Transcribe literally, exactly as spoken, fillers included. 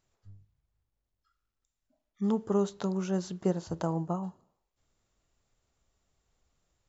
ну просто уже сбер задолбал